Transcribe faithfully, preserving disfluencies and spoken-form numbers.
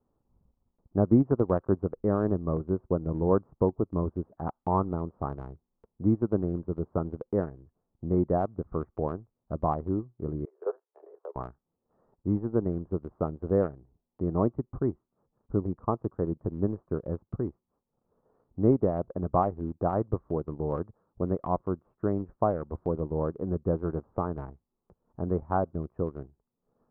Now these are the records of Aaron and Moses when the Lord spoke with Moses at, on Mount Sinai. These are the names of the sons of Aaron: Nadab, the firstborn, Abihu, Eleazar, and Ithamar. These are the names of the sons of Aaron, the anointed priests, whom he consecrated to minister as priests. Nadab and Abihu died before the Lord when they offered strange fire before the Lord in the desert of Sinai, and they had no children.